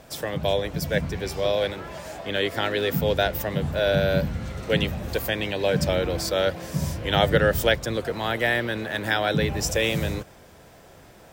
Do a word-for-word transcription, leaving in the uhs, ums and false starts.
from a bowling perspective as well, and you know you can't really afford that from a, uh, when you're defending a low total. So you know I've got to reflect and look at my game and, and how I lead this team. And